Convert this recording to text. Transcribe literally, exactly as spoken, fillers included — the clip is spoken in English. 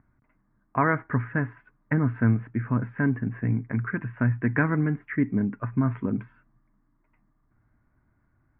Aref professed innocence before his sentencing and criticized the government's treatment of Muslims.